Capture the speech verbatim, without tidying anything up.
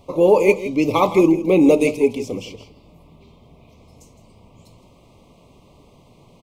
को एक विधा के रूप में न देखने की समस्या।